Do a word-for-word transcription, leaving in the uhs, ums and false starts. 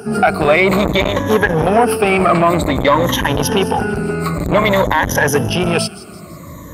Accolade, he gained even more fame amongst the young Chinese people. Nominu acts as a genius